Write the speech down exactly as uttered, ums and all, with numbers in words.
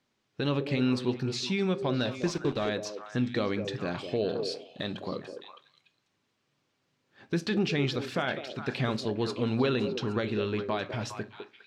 Then other kings will consume upon their physical diets and going to their halls." End quote. This didn't change the fact that the council was unwilling to regularly bypass the